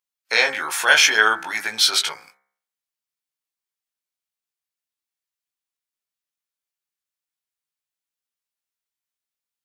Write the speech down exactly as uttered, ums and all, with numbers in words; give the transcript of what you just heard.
and your fresh air breathing system.